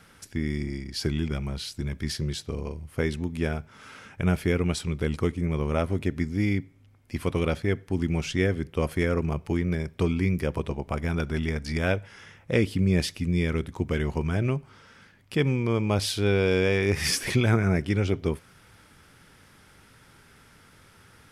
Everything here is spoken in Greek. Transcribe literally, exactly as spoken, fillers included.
στη σελίδα μας, στην επίσημη στο Facebook, για ένα αφιέρωμα στον ιταλικό κινηματογράφο, και επειδή η φωτογραφία που δημοσιεύει το αφιέρωμα, που είναι το link από το propaganda τελεία τζι άρ, έχει μια σκηνή ερωτικού περιεχομένου, και μας ε, στείλανε ανακοίνωση από το